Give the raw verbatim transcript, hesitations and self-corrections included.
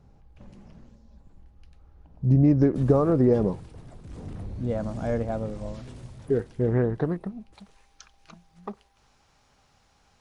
Do you need the gun or the ammo? The ammo. I already have a revolver. Here, here, here. Come here, come here.